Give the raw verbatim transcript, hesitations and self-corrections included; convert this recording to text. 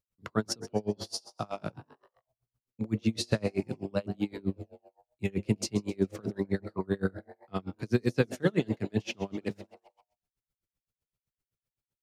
principles uh, would you say led you, you know, to continue furthering your career? Because um, it's a fairly unconventional. I mean, if